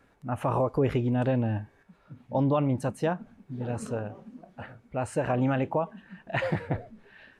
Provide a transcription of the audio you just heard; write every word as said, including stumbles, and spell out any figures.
Nafarroako erreginaren uh, ondoan mintzatzea, beraz, uh, placer animalekoa.